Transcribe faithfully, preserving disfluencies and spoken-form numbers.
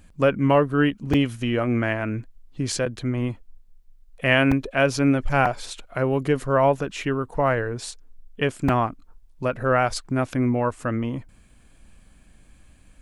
"Let Marguerite leave the young man," he said to me, "and, as in the past, I will give her all that she requires. If not, let her ask nothing more from me."